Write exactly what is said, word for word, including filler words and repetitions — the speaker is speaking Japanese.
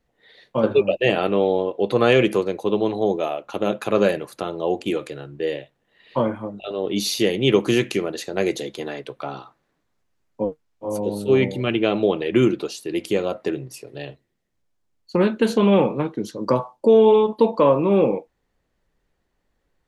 はいはい。例えばね、あの、大人より当然子供の方が体体への負担が大きいわけなんで、はいはい。あの、いち試合にろくじゅっ球までしか投げちゃいけないとか、ああそう、そういう決まー、りがもうね、ルールとして出来上がってるんですよね。それってその、なんていうんですか、学校とかの